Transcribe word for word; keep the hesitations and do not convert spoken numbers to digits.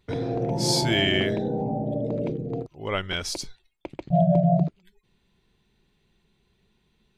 Let's see what I missed.